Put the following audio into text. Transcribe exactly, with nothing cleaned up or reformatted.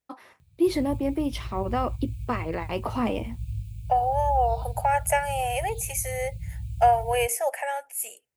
历史那边被炒到一百来块耶。哦，很夸张诶，因为其实，呃，我也是有看到几